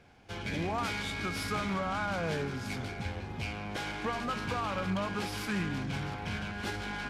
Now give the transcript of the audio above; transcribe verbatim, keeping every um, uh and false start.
Watch the sunrise from the bottom of the sea.